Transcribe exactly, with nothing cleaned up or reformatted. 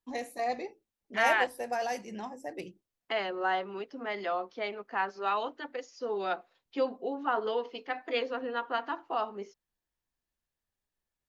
recebe, né? Ah, Você vai lá e diz, não recebi. ela é muito melhor, que aí, no caso, a outra pessoa, que o, o valor fica preso ali na plataforma.